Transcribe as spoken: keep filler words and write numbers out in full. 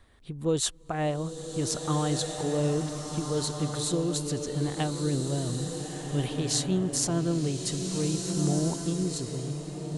He was pale, his eyes glowed, he was exhausted in every limb, but he seemed suddenly to breathe more easily.